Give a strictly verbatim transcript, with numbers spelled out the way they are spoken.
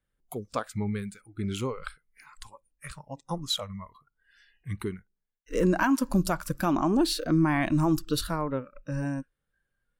contactmomenten, ook in de zorg, ja, toch echt wel wat anders zouden mogen en kunnen. Een aantal contacten kan anders, maar een hand op de schouder uh,